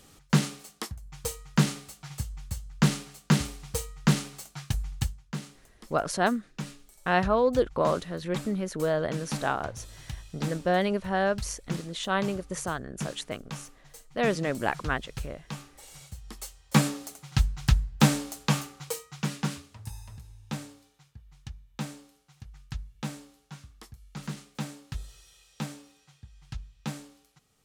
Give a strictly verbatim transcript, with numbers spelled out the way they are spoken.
Well, sir, I hold that God has written his will in the stars, and in the burning of herbs, and in the shining of the sun, and such things. There is no black magic here.